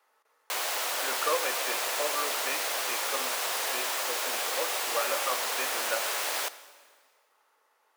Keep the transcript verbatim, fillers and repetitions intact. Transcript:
Le corps était enveloppé et comme si c'était dans une grosse toile imbibée de nacre.